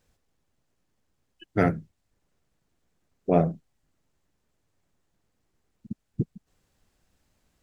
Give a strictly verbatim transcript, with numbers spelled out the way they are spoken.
हाँ। वाह।